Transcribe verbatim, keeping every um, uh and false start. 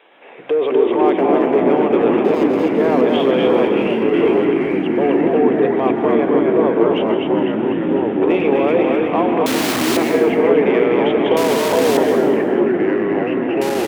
It doesn't look like I'm going to be going to the Deep Galley sale. It's more important than my friend recovers. But anyway, on the has radios, it's all over.